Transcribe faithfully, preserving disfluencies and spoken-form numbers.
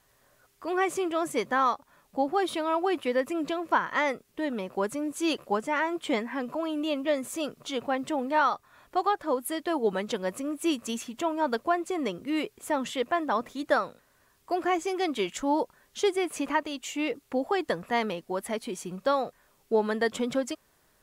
公开信中写道，国会悬而未决的竞争法案对美国经济、国家安全和供应链韧性至关重要。包括投资对我们整个经济极其重要的关键领域，像是半导体等。公开信更指出，世界其他地区不会等待美国采取行动，我们的全球经